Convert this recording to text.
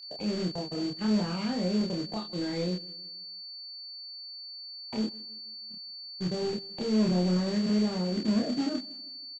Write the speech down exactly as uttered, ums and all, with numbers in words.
Anh còn than đá này, anh còn quặng này. Anh đâu anh đâu mà đây là